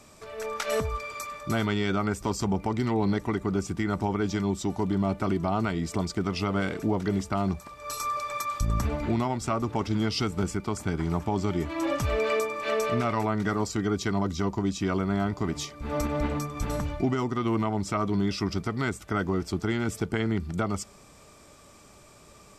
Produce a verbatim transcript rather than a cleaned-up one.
Najmanje jedanaest osoba poginulo, nekoliko desetina povređeno u sukobima Talibana i Islamske države u Afganistanu. U Novom Sadu počinje šezdeseto serijno pozorje. Na Roland Garrosu igraće Novak Đoković i Jelena Janković. U Beogradu, u Novom Sadu, Nišu četrnaest, Kragujevcu trinaest stepeni, danas